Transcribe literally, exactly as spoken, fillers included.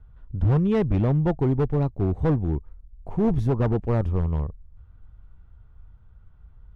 ধোনীয়ে বিলম্ব কৰিব পৰা কৌশলবোৰ ক্ষোভ জগাব পৰা ধৰণৰ।